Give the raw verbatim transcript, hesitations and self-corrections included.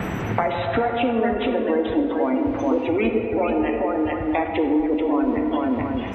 By stretching them to the breaking point with redeployment after redeployment.